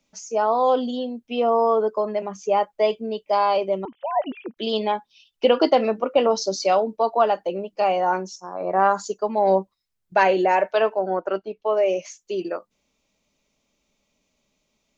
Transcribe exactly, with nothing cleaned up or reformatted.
demasiado limpio, de, con demasiada técnica y demasiada disciplina. Creo que también porque lo asociaba un poco a la técnica de danza. Era así como bailar, pero con otro tipo de estilo.